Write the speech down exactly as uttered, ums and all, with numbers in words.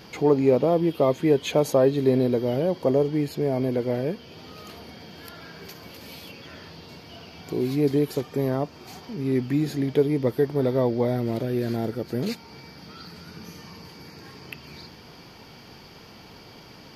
छोड़ दिया था। अब ये काफ़ी अच्छा साइज लेने लगा है और कलर भी इसमें आने लगा है। तो ये देख सकते हैं आप, ये बीस लीटर की बकेट में लगा हुआ है हमारा ये अनार का पेड़।